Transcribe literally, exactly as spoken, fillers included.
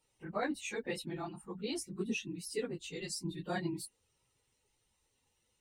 прибавить еще пять миллионов рублей, если будешь инвестировать через индивидуальный инвестиционный.